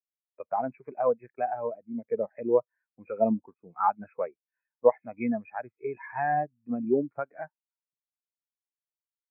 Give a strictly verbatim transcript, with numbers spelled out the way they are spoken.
طب تعالَ نشوف القهوة دي شكلها قهوة قديمة كده وحلوة ومشغّلة أم كلثوم، قعدنا شوية، رُحنا جينا مش عارف إيه، لحد ما اليوم فجأة